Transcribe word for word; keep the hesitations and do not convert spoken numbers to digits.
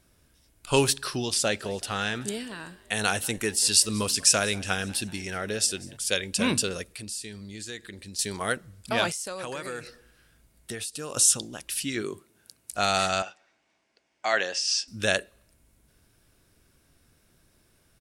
post-cool cycle time. Yeah. And I think it's just the most exciting time to be an artist, and exciting time mm. to like consume music and consume art. Oh, yeah. I so agree. However, there's still a select few uh, artists that